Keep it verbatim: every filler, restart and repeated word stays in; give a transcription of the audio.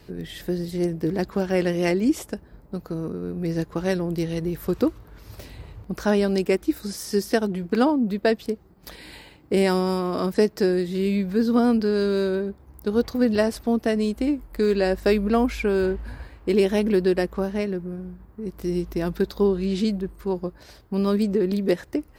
Je faisais de l'aquarelle réaliste, donc euh, mes aquarelles, on dirait des photos. On travaille en négatif, on se sert du blanc du papier. Et en, en fait, j'ai eu besoin de, de retrouver de la spontanéité, que la feuille blanche euh, et les règles de l'aquarelle euh, étaient, étaient un peu trop rigides pour mon envie de liberté.